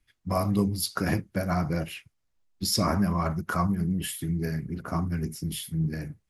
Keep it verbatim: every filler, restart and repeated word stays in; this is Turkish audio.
Bando Mızıka hep beraber bir sahne vardı kamyonun üstünde, bir kamyonetin üstünde.